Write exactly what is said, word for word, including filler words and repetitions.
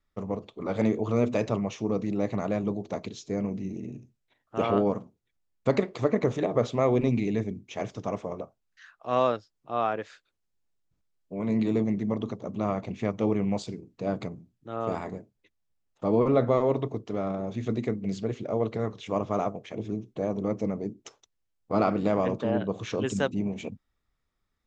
برضه الاغاني الاغنيه بتاعتها المشهوره دي اللي كان عليها اللوجو بتاع كريستيانو دي. دي اه حوار. فاكر فاكر كان في لعبه اسمها ويننج احداشر، مش عارف تعرفها ولا لا؟ اه اه عارف. ويننج احداشر دي برضه كانت قبلها، كان فيها الدوري المصري وبتاع، كان فيها اه حاجات. فبقول لك بقى برضه كنت بقى فيفا دي كانت بالنسبه لي في الاول كده ما كنتش بعرف العب ومش عارف ايه بتاع، دلوقتي انا بقيت بلعب اللعبه على طول، انت بخش التيمت لسه تيم ومش عارف.